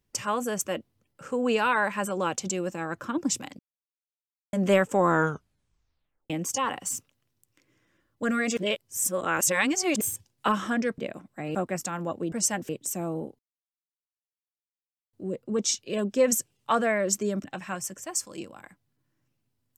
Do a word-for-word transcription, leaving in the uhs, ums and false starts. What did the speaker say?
tells us that who we are has a lot to do with our accomplishment and therefore in status. When we're interested in a hundred do, right? Focused on what we percent feet. So, which, you know, gives others the impression of how successful you are.